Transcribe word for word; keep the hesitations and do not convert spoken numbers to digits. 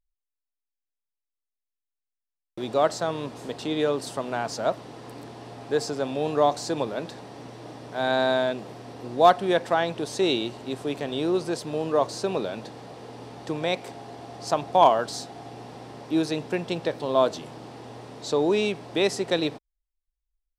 We got some materials from NASA. This is a moon rock simulant, and what we are trying to see if we can use this moon rock simulant to make some parts using printing technology. So we basically